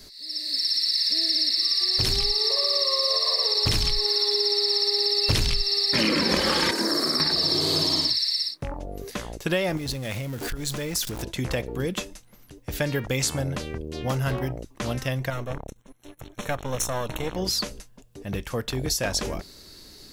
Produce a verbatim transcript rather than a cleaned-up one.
Today I'm using a Hamer Cruise bass with a two-tech bridge, a Fender Bassman one hundred one ten combo, a couple of solid cables, and a Tortuga Sasquatch.